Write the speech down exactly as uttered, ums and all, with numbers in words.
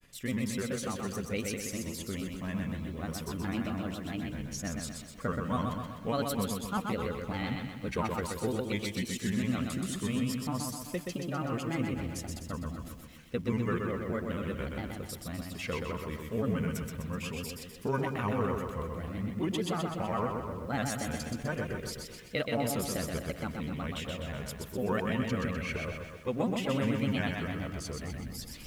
Streaming service offers a basic single-screen plan in the U S for nine dollars and ninety-nine cents per month, while its most popular plan, which offers full H D streaming on two screens, costs fifteen dollars and ninety-nine cents per month. The Bloomberg Report noted that Netflix plans to show roughly four minutes of commercials for an hour of programming, which is on par or less than its competitors. It also said that the company might show ads before and during the show, but won't show anything after an episode ends.